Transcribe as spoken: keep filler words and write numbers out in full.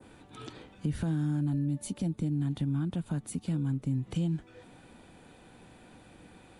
efa nanome antsika ny tenin'Andriamanitra fa antsika mandeha ny tena